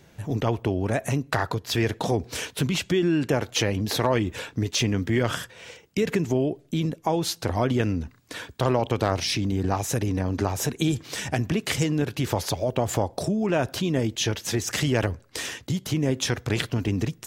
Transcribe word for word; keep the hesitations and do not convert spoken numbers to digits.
und Autoren entgegenzuwirken. Zum Beispiel der James Roy mit seinem Buch «Irgendwo in Australien». Da lädt er seine Leserinnen und Leser ein, einen Blick hinter die Fassade von coolen Teenager zu riskieren. Die Teenager berichten in